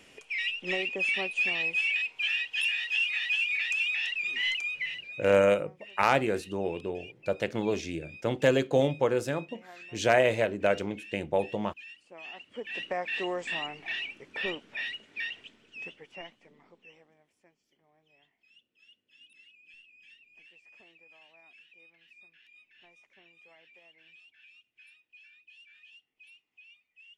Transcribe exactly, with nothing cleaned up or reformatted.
made this much noise. Uh, áreas do, do, da tecnologia. Então, telecom, por exemplo, já é realidade há muito tempo, automático. So I put the back doors on the coop to protect them. I hope they have enough sense to go in there. I just cleaned it all out and gave them some nice clean dry bedding.